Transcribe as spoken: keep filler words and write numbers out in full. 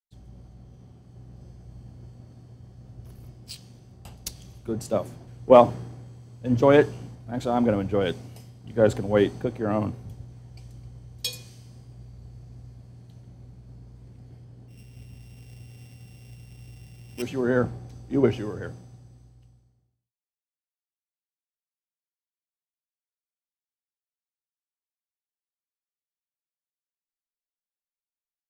Good stuff. Well, enjoy it. Actually, I'm going to enjoy it. You guys can wait. Cook your own. Wish you were here. You wish you were here.